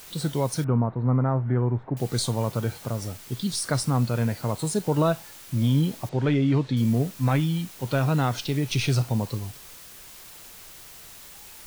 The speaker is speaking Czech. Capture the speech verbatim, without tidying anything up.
tu situaci doma, to znamená v Bělorusku, popisovala tady v Praze. Jaký vzkaz nám tady nechala? Co si podle ní a podle jejího týmu mají po téhle návštěvě Češi zapamatovat?